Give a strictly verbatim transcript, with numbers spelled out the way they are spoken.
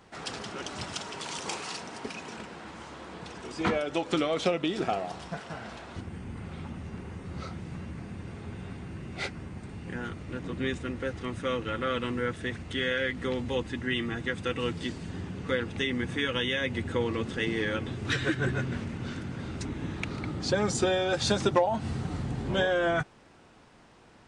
Vi ser doktor Löv köra bil här då. Ja, det är åtminstone bättre än förra lördagen då jag fick eh, gå bort till DreamHack efter att ha druckit själv i med fyra jägerkola och tre öl. känns, eh, känns det bra med